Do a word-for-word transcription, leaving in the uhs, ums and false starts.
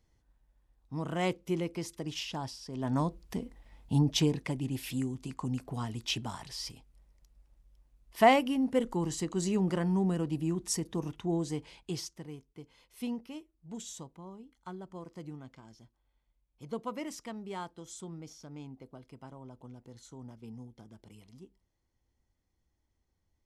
Un rettile che strisciasse la notte in cerca di rifiuti con i quali cibarsi. Fagin percorse così un gran numero di viuzze tortuose e strette, finché bussò poi alla porta di una casa. E dopo aver scambiato sommessamente qualche parola con la persona venuta ad aprirgli,